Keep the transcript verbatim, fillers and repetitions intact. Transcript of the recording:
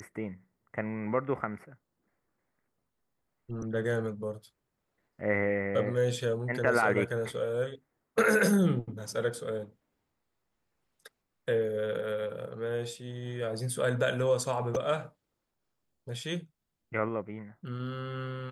ستين كان برضو خمسة. مم، ده جامد برضه. طب آه، ماشي، انت ممكن اللي أسألك أنا عليك. سؤال. هسألك سؤال. آه ماشي، عايزين سؤال بقى اللي هو صعب بقى. ماشي. يلا بينا. مم.